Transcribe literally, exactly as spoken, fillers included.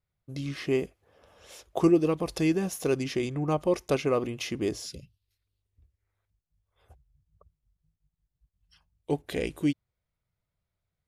Dice, quello della porta di destra dice in una porta c'è la principessa. Ok, qui